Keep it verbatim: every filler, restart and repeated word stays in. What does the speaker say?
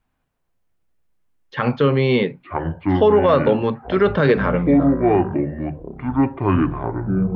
장점이 장점이 서로가 너무 뚜렷하게 다릅니다. 서로가 너무 뚜렷하게 다릅니다.